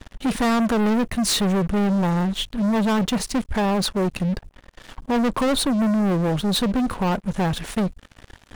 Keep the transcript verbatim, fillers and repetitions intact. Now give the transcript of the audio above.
He found the liver considerably enlarged and the digestive powers weakened, while the course of mineral waters had been quite without effect.